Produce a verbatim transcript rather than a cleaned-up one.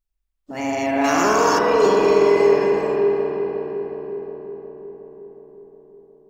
Where are you?